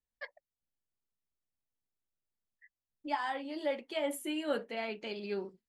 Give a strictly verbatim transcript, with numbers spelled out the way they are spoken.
यार ये लड़के ऐसे ही होते हैं, आई टेल यू।